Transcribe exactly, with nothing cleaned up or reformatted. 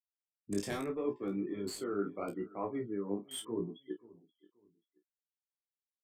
The town of Oakland is served by the Coffeyville School District.